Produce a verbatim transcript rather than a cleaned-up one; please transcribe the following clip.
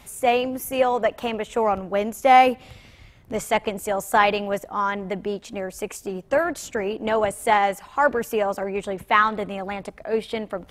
Same seal that came ashore on Wednesday. The second seal sighting was on the beach near sixty-third street. NOAA says harbor seals are usually found in the Atlantic Ocean from